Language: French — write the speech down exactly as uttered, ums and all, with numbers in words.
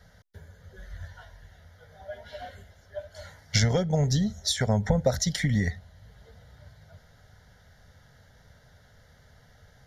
Je rebondis sur un point particulier.